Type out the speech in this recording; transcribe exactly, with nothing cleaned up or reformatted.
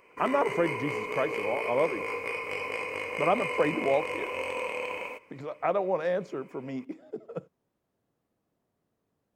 I'm not afraid of Jesus Christ at all. I love him. But I'm afraid to walk in because I don't want to answer it for me.